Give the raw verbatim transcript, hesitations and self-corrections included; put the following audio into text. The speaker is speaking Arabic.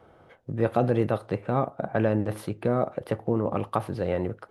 بقدر ضغطك على نفسك تكون القفزة، يعني